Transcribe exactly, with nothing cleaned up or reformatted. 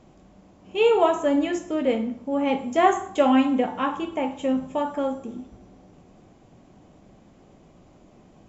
he was a new student who had just joined the architecture faculty